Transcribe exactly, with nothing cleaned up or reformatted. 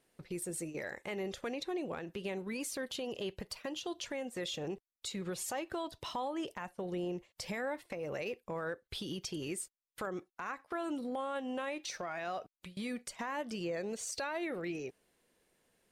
pieces a year, and in twenty twenty-one began researching a potential transition to recycled polyethylene terephthalate, or P E Ts, from acrylonitrile butadiene styrene.